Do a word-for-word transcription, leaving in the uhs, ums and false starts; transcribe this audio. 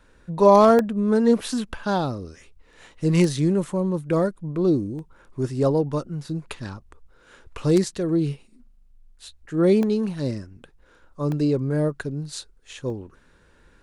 guard municipale, in his uniform of dark blue with yellow buttons and cap, placed a restraining hand on the American's shoulder.